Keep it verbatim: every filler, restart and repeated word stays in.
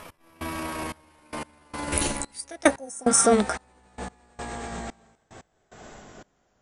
Что такое Samsung?